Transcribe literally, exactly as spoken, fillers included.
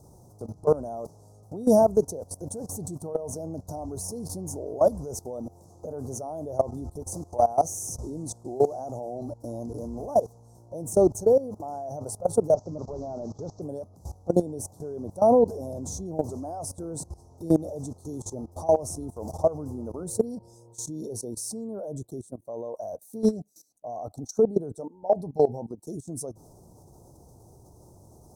to burnout, we have the tips, the tricks, the tutorials, and the conversations like this one that are designed to help you kick some class in school, at home, and in life. And so today I have a special guest I'm going to bring on in just a minute. Her name is Carrie McDonald, and she holds a master's in education policy from Harvard University. She is a senior education fellow at F E E, uh, a contributor to multiple publications like